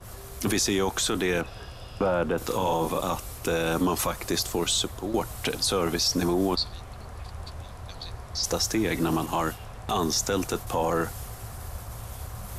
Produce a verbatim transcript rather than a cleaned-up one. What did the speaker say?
Vi ser också det värdet av att eh, man faktiskt får support, servicenivå, nästa steg när man har anställt ett par